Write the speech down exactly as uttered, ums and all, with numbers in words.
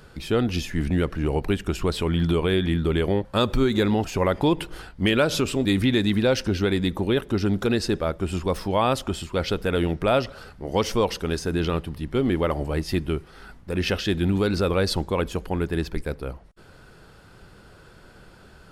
J'y suis venu à plusieurs reprises, que ce soit sur l'île de Ré, l'île d'Oléron, un peu également sur la côte. Mais là, ce sont des villes et des villages que je vais aller découvrir, que je ne connaissais pas. Que ce soit Fouras, que ce soit Châtellerault-Plage. Bon, Rochefort, je connaissais déjà un tout petit peu. Mais voilà, on va essayer de, d'aller chercher de nouvelles adresses encore et de surprendre le téléspectateur.